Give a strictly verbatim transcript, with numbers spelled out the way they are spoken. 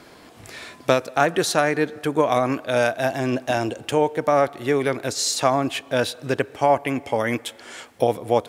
But I've decided to go on uh, and, and talk about Julian Assange as the departing point of what